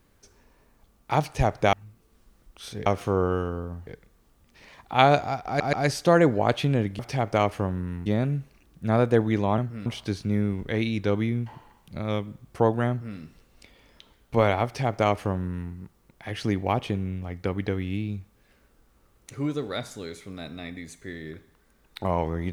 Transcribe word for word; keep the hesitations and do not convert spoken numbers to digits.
I've tapped out for. I I I started watching it again. I've tapped out from again. Now that they relaunched mm. this new A E W uh, program, mm. but I've tapped out from actually watching like W W E. Who are the wrestlers from that nineties period? Oh, you